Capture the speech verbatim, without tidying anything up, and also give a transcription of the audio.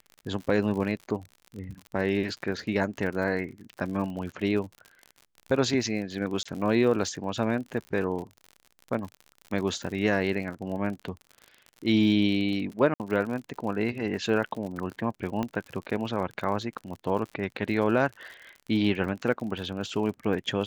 Es un país muy bonito, eh, un país que es gigante, ¿verdad? Y también muy frío. Pero sí, sí, sí me gusta. No he ido lastimosamente, pero bueno, me gustaría ir en algún momento. Y bueno, realmente como le dije, eso era como mi última pregunta. Creo que hemos abarcado así como todo lo que he querido hablar y realmente la conversación estuvo muy provechosa.